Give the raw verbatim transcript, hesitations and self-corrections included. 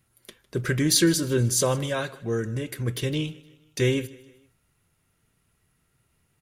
The producers of Insomniac were Nick McKinney, Dave